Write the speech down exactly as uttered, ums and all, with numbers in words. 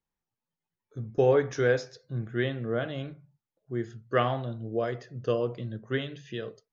A boy dressed in green running with brown and white dog in a green field.